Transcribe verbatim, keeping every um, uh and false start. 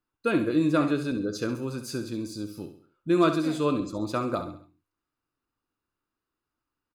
对你的印象就是你的前夫是刺青师傅，另外就是说你从香港